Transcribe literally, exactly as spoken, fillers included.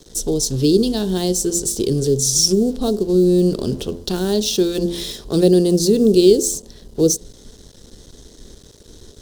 Wo es weniger heiß ist, ist die Insel super grün und total schön. Und wenn du in den Süden gehst, wo es